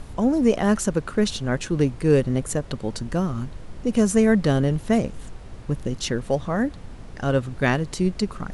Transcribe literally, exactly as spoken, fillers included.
Only the acts of a Christian are truly good and acceptable to God because they are done in faith, with a cheerful heart, out of gratitude to Christ.